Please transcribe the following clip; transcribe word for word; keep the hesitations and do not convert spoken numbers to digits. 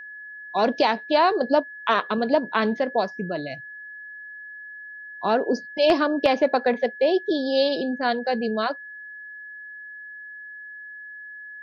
और क्या क्या मतलब आ, मतलब आंसर पॉसिबल है, और उससे हम कैसे पकड़ सकते हैं कि ये इंसान का दिमाग।